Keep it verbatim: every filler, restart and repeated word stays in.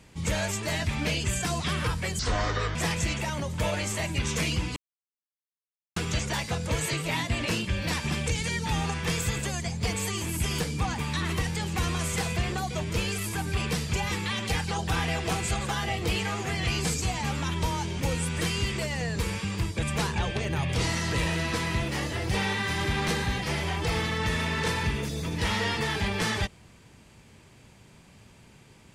Just left me, so I hop inside a taxi down on forty-second Street. Just like a pussycat in heat. I didn't want a piece of the N C C, but I had to find myself another piece of me. Yeah, I got nobody wants somebody need a release. Yeah, my heart was bleeding. That's why I went up in bed.